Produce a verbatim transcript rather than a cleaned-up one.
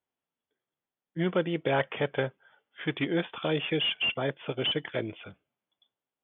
Über die Bergkette führt die österreichisch-schweizerische Grenze.